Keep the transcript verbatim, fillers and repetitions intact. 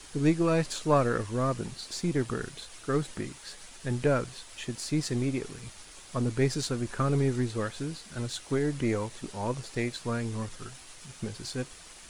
The legalized slaughter of robins, cedar birds, grosbeaks, and doves should cease immediately, on the basis of economy of resources and a square deal to all the states lying northward of Mississippi.